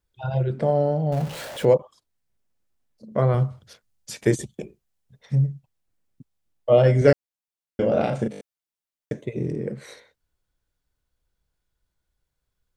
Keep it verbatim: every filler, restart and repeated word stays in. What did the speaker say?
Ah, le temps, tu vois, voilà. C'était, c'était- voilà, exact. Voilà, c'était,